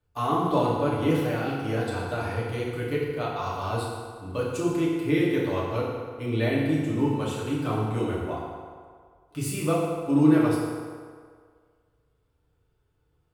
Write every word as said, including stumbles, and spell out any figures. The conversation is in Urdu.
عام طور پر یہ خیال کیا جاتا ہے کہ کرکٹ کا آغاز بچوں کے کھیل کے طور پر انگلینڈ کی جنوب مشرقی کاؤنٹیوں میں ہوا، کسی وقت قرون وسطی۔